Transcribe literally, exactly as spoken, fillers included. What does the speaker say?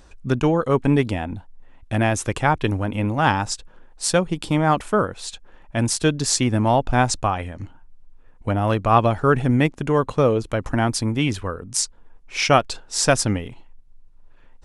The door opened again, and as the captain went in last, so he came out first, and stood to see them all pass by him. When Ali Baba heard him make the door close by pronouncing these words, "Shut, Sesame,"